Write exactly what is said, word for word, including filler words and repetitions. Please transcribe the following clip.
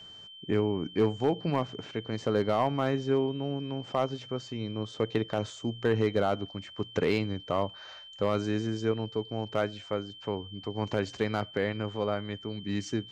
Eu, eu vou com uma frequência legal, mas eu não, não faço, tipo assim, não sou aquele cara super regrado com, tipo, treino e tal. Então, às vezes, eu não tô com vontade de fazer, pô, não tô com vontade de treinar a perna, eu vou lá e meto um bíceps